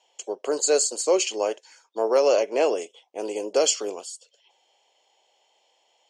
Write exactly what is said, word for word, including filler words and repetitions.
were princess and socialite Morella Agnelli and the industrialist.